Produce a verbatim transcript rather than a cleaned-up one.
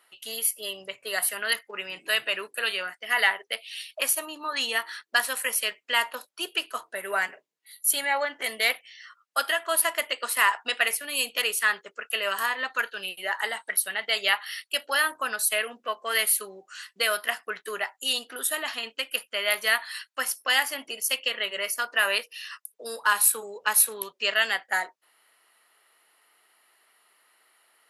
X investigación o descubrimiento de Perú que lo llevaste al arte, ese mismo día vas a ofrecer platos típicos peruanos. ¿Sí me hago entender? Otra cosa que te, o sea, me parece una idea interesante porque le vas a dar la oportunidad a las personas de allá que puedan conocer un poco de su, de otras culturas, e incluso a la gente que esté de allá, pues pueda sentirse que regresa otra vez a su, a su tierra natal.